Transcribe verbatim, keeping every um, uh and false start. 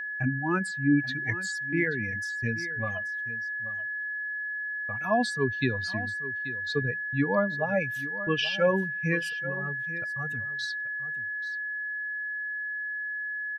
and wants you to experience His love. God also heals you so that your life will show His love to others.